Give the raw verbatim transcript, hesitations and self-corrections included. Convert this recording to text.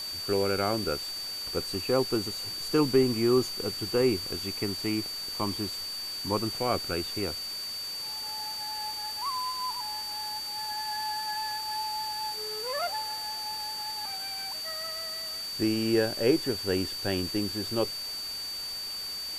floor around us. But the shelf is still being used uh, today, as you can see from this modern fireplace here. The uh, age of these paintings is not